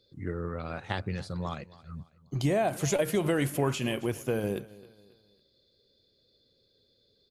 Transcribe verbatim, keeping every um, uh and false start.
your uh, happiness in life. Yeah, for sure. I feel very fortunate with the